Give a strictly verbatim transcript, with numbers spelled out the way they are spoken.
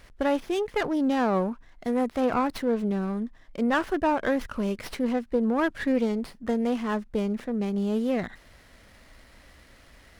But I think that we know, and that they ought to have known, enough about earthquakes to have been more prudent than they have been for many a year.